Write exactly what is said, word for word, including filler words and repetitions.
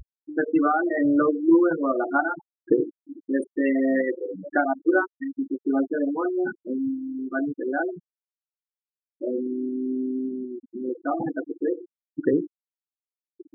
un festival en Low Blue en Guadalajara, sí. Desde Canatura, en el Festival Ceremonia, en Valle Imperial, en el estado de Catepec. Okay.